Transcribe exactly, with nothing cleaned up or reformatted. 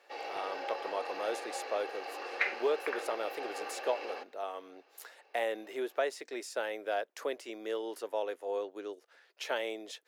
Um, Doctor Michael Mosley spoke of work that was done, I think it was in Scotland, um, and he was basically saying that twenty mils of olive oil will change